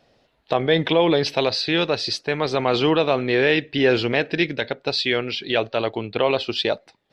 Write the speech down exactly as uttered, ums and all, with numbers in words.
També inclou la instal·lació de sistemes de mesura del nivell piezomètric de captacions i el telecontrol associat.